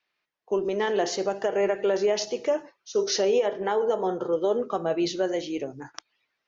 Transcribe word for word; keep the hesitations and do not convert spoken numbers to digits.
Culminant la seva carrera eclesiàstica succeí Arnau de Mont-rodon com a bisbe de Girona.